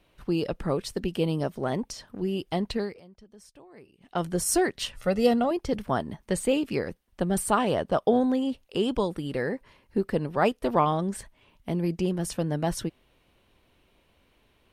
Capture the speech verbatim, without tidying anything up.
we approach the beginning of Lent, we enter into the story of the search for the Anointed One, the Savior, the Messiah, the only able leader who can right the wrongs and redeem us from the mess we